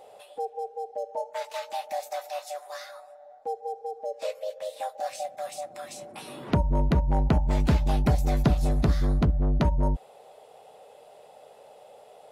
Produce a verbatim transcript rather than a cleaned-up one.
Making that good stuff that you want. Let me be your portion, portion, portion, ayy. Making that good stuff that you want.